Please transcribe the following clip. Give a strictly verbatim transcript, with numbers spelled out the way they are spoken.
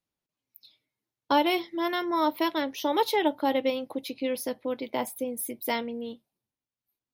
آره منم موافقم. شما چرا کار به این کوچیکی رو سپردی دست این سیب زمینی؟